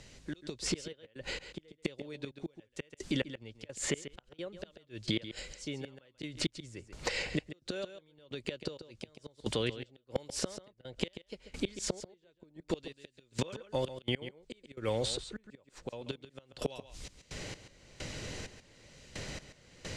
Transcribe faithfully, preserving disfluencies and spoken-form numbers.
L'autopsie révèle qu'il a été roué de coups à la tête, il a le nez cassé, rien ne permet de dire si une arme a été utilisée. Les auteurs, mineurs de quatorze et quinze ans, sont originaires de Grande-Synthe et Dunkerque. Ils sont déjà connus pour des faits de vol, en réunion et violence plusieurs fois en deux mille vingt-trois.